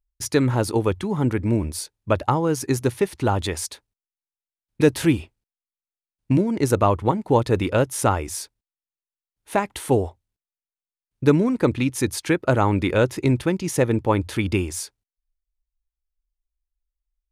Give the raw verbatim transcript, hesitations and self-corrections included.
system has over two hundred moons, but ours is the fifth largest. The three. Moon is about one quarter the Earth's size. Fact four. The Moon completes its trip around the Earth in twenty-seven point three days.